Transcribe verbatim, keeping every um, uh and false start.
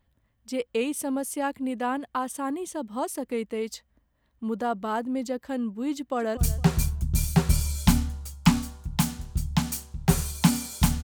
जे एहि समस्याक निदान आसानीसँ भऽ सकैत अछि मुदा बादमे जखन बूझि पड़ल।